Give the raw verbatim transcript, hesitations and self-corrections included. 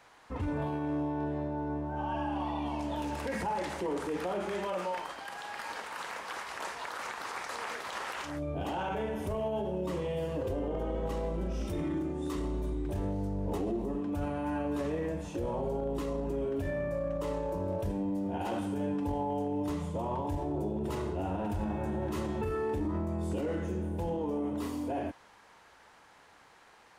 Chris Hayes joins in, both in one more. I've been throwing horseshoes over my left shoulder. I've spent most all my life searching for that.